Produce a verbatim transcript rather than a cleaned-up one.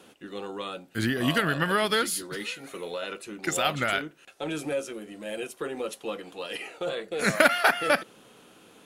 You're going to run. Is he, are you uh, going to remember all this? Configuration for the latitude and longitude. Because I'm not. I'm just messing with you, man. It's pretty much plug and play. Like, uh,